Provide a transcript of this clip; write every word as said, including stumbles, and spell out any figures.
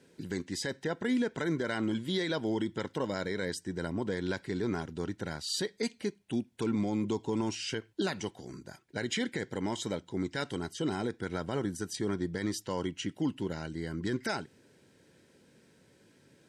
Il ventisette aprile prenderanno il via i lavori per trovare i resti della modella che Leonardo ritrasse e che tutto il mondo conosce, la Gioconda. La ricerca è promossa dal Comitato Nazionale per la Valorizzazione dei Beni Storici, Culturali e Ambientali.